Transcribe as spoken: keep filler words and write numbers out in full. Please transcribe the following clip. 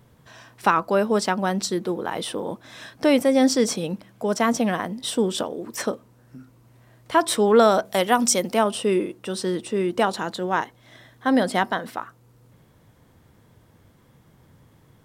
法规或相关制度来说，对于这件事情国家竟然束手无策。他除了、欸、让检调去就是去调查之外，他没有其他办法。